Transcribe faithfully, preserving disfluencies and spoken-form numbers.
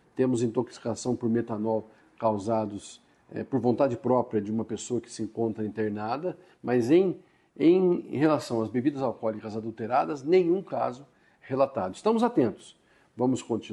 temos intoxicação por metanol causados é, por vontade própria de uma pessoa que se encontra internada, mas em, em, em relação às bebidas alcoólicas adulteradas, nenhum caso relatado. Estamos atentos, vamos continuar.